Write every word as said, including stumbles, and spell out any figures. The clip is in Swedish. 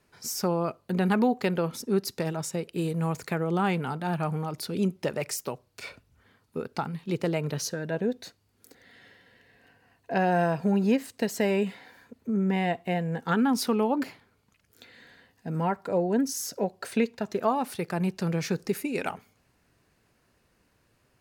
Så den här boken då utspelar sig i North Carolina. Där har hon alltså inte växt upp utan lite längre söderut. Uh, hon gifte sig med en annan zoolog, Mark Owens, och flyttade till Afrika nittonhundrasjuttiofyra.